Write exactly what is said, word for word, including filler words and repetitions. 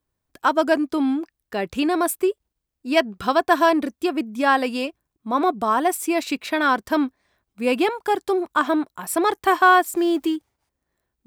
अवगन्तुं कठिनम् अस्ति यत् भवतः नृत्यविद्यालये मम बालस्य शिक्षणार्थं व्ययं कर्तुम् अहं असमर्थः अस्मि इति।